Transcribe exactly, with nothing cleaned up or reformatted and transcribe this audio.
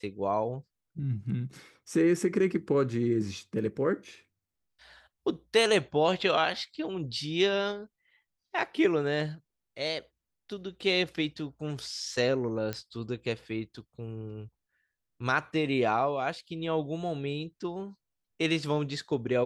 igual. Uhum. Você você crê que pode existir teleporte? O teleporte, eu acho que um dia é aquilo, né? É tudo que é feito com células, tudo que é feito com material, acho que em algum momento eles vão descobrir